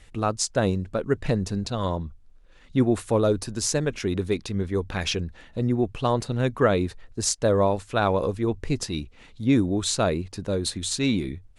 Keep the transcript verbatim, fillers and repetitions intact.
blood-stained but repentant arm. You will follow to the cemetery the victim of your passion, and you will plant on her grave the sterile flower of your pity. You will say to those who see you,